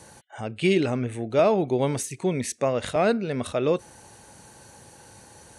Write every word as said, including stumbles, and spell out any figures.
הגיל המבוגר הוא גורם הסיכון מספר אחד למחלות